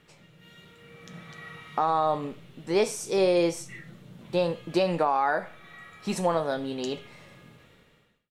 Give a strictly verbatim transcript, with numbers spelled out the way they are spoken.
Um, this is Ding Dengar. He's one of them you need.